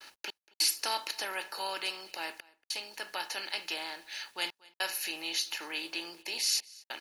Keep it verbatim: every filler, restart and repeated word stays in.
Please stop the recording by pressing the button again when you have finished reading this section.